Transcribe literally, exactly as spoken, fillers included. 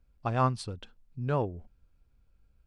I answered, "No."